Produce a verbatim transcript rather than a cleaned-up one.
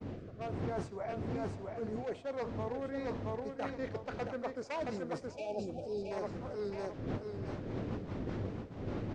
استقرار سياسي وأمن سياسي واللي هو الشرط الضروري لتحقيق التقدم الاقتصادي.